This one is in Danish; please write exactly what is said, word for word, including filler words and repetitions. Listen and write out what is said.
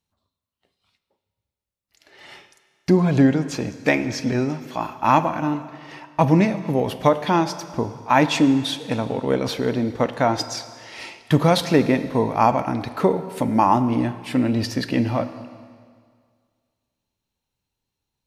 Du har lyttet til dagens leder fra Arbejderen. Abonner på vores podcast på iTunes, eller hvor du ellers hører din podcast. Du kan også klikke ind på arbejderen punktum d k for meget mere journalistisk indhold.